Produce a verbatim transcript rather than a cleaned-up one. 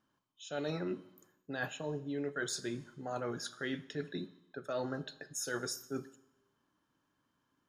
Shawinigan National University motto is Creativity, Development and Service to the